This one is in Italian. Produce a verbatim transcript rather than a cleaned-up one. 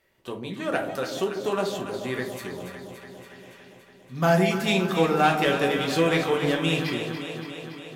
migliorata sotto la sua direzione. Mariti incollati al televisore con gli amici,